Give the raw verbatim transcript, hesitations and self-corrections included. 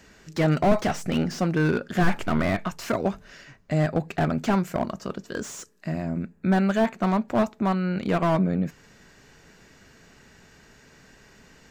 vilken avkastning som du räknar med att få eh, och även kan få naturligtvis. Eh, men räknar man på att man gör av med ungefär